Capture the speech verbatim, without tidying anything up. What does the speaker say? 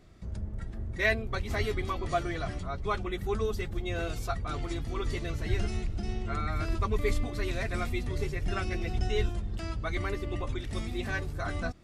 Dan bagi saya memang berbaloi lah. uh, Tuan boleh follow saya punya sub, uh, boleh follow channel saya, uh, terutama Facebook saya. eh. Dalam Facebook saya, saya terangkan dengan detail bagaimana saya membuat pemilihan ke atas